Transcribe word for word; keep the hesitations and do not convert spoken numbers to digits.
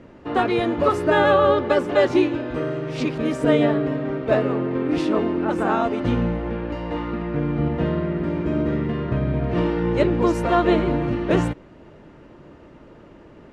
Tady jen kostel bez dveří, všichni se jen berou, píšou a závidí. Jen postavy bez